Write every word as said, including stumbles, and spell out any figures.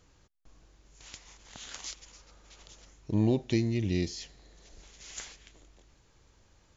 ну ты не лезь